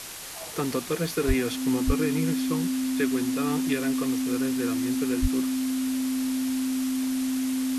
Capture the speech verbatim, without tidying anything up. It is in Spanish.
Tanto Torres de Ríos como Torre Nilsson frecuentaban y eran conocedores del ambiente del tour.